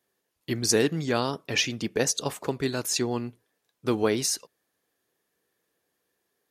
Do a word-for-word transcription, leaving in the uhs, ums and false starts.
Im selben Jahr erschien die Best-of-Kompilation "The Ways